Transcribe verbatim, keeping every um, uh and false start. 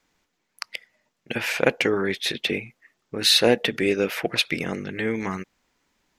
Nefertiti was said to be the force beyond the new month.